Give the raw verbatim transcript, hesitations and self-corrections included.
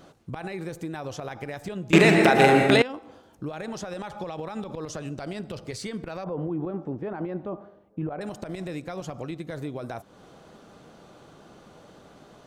van a ir destinados a la creación directa de empleo. Lo haremos además colaborando con los ayuntamientos, que siempre ha dado muy buen funcionamiento, y lo haremos también dedicados a políticas de igualdad.